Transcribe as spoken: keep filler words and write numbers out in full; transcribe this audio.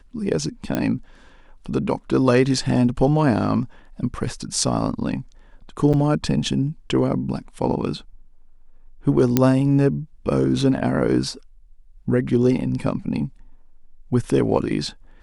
as it came, for the doctor laid his hand upon my arm and pressed it silently, to call my attention to our black followers, who were laying their bows and arrows regularly in company with their waddies,